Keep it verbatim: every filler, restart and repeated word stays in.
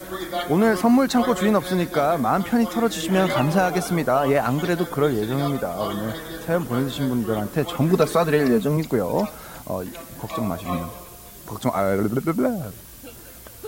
오늘 선물 창고 주인 없으니까 마음 편히 털어주시면 감사하겠습니다. 예, 안 그래도 그럴 예정입니다. 오늘 사연 보내주신 분들한테 전부 다 쏴드릴 예정이고요. 어, 걱정 마시고요. 걱정, 아,